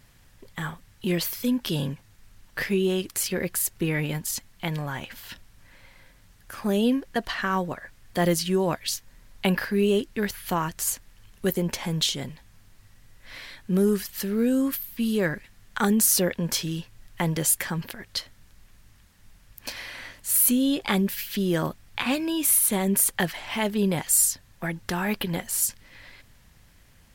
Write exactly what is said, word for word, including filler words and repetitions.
Now, your thinking creates your experience in life. Claim the power that is yours and create your thoughts with intention. Move through fear, uncertainty, and discomfort. See and feel any sense of heaviness or darkness.